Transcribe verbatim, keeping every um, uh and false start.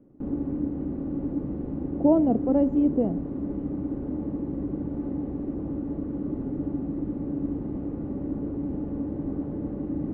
Коннор, паразиты.